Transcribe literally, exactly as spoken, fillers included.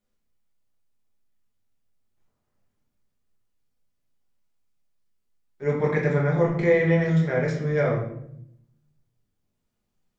Pero porque te fue mejor que él en eso sin haber estudiado.